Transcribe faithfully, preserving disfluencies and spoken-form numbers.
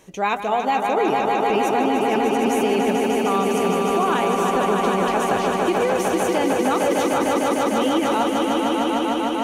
draft all of that for you based on the examples you saved of the prompts and replies that worked on your test session. Give your assistant knowledge made up